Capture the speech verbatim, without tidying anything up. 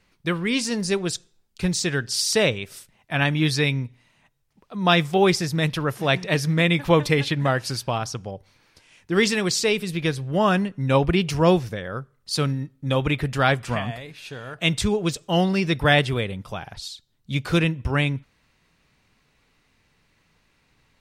The reasons it was considered safe, and I'm using, my voice is meant to reflect as many quotation marks as possible. The reason it was safe is because, one, nobody drove there, so n- nobody could drive drunk. Okay, sure. And two, it was only the graduating class. You couldn't bring...